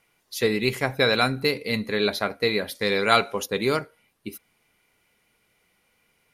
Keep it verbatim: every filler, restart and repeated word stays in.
Se dirige hacia adelante entre las arterias cerebral posterior y